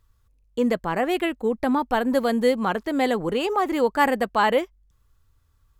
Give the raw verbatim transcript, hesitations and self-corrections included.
இந்த பறவைகள் கூட்டமா பறந்து வந்து மரத்து மேல ஒரே மாதிரி உட்கார்றத பாரு.